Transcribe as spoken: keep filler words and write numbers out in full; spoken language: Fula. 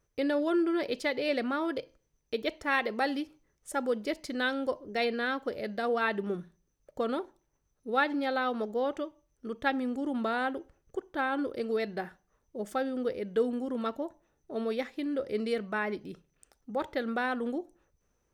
ina wonduno e caɗele mawɗe e ƴettade ɓalli sabo jettinango gaynako e dawadi mum kono wadi nyalawma goto ndu tami nguru mbaalu kuttandu e ngu wedda o fawingo e dow nguru mako omo yahindo e nder baali ɗi bortel mbaalu ngu